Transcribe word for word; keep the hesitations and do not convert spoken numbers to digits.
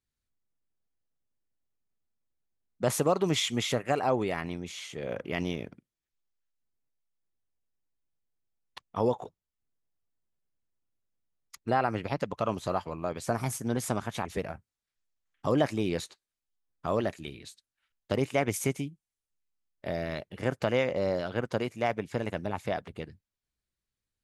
بس برضو مش مش شغال قوي يعني، مش يعني. هو ك... لا لا، مش بحب بكرم صلاح والله، بس انا حاسس انه لسه ما خدش على الفرقه. هقول لك ليه يا اسطى. هقول لك ليه يا اسطى. طريقه لعب السيتي آه غير طريقه آه غير طريقه لعب الفرقه اللي كان بيلعب فيها قبل كده.